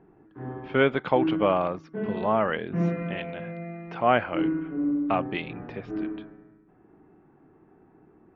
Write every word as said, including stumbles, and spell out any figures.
Further cultivars Polaris and Taihope are being tested.